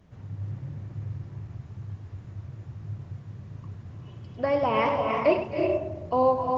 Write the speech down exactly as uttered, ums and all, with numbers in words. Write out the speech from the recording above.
Đây là X O